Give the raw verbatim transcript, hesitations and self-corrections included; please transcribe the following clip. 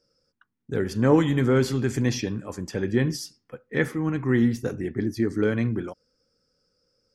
There is no universal definition of intelligence, but everyone agrees that the ability of learning belongs.